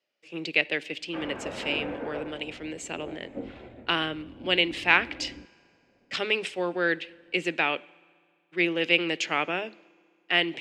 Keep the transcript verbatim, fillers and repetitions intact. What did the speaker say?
looking to get their fifteen minutes of fame or the money from the settlement, um, when in fact, coming forward is about reliving the trauma and